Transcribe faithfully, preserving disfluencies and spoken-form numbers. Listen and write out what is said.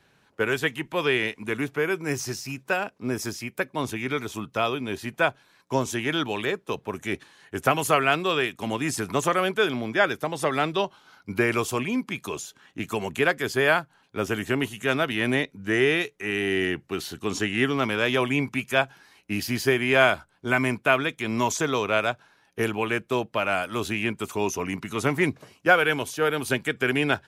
Pero ese equipo de, de Luis Pérez necesita, necesita conseguir el resultado y necesita conseguir el boleto, porque estamos hablando de, como dices, no solamente del Mundial, estamos hablando de los Olímpicos. Y como quiera que sea, la selección mexicana viene de eh, pues conseguir una medalla olímpica y sí sería lamentable que no se lograra el boleto para los siguientes Juegos Olímpicos. En fin, ya veremos, ya veremos en qué termina